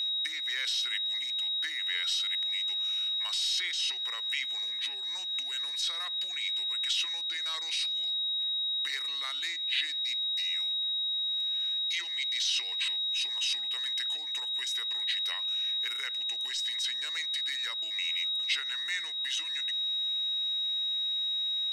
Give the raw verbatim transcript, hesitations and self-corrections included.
deve essere punito, deve essere punito, ma se sopravvivono un giorno o due non sarà punito perché sono denaro suo, per la legge di Dio. Io mi dissocio, sono assolutamente contro a queste atrocità e reputo questi insegnamenti degli abomini. Non c'è nemmeno bisogno di...